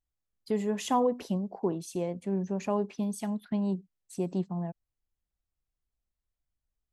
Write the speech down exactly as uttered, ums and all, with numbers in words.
就是说稍微贫苦一些，就是说稍微偏乡村一些地方的。